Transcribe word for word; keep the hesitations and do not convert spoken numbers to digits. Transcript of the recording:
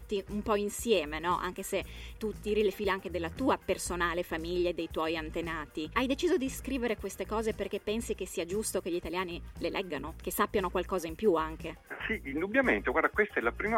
tutti un po' insieme, no? Anche se tu tiri le fila anche della tua personale famiglia e dei tuoi antenati. Hai deciso di scrivere queste cose perché pensi che sia giusto che gli italiani le leggano, che sappiano qualcosa in più anche? Sì, indubbiamente. Guarda, questa è la prima